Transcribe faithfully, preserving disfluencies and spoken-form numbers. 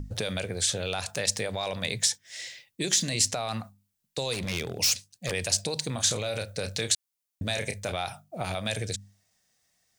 työmerkitykselle lähteistä jo valmiiksi. Yksi niistä on toimijuus. Eli tässä tutkimuksessa on löydetty, että yksi merkittävä äh, merkitys